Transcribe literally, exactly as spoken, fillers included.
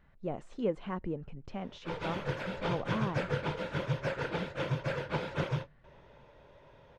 Yes, he is happy and content, she thought. Oh, I...